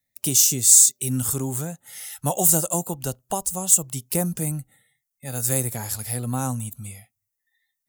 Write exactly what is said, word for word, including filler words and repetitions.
kistjes ingroeven. Maar of dat ook op dat pad was, op die camping, ja, dat weet ik eigenlijk helemaal niet meer.